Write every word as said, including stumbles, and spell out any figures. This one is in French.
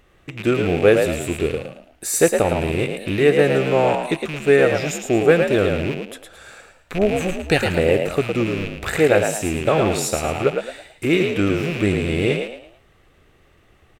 de mauvaises odeurs. Cette année, l'événement est ouvert jusqu'au vingt et un août pour vous permettre de vous prélasser dans le sable et de vous baigner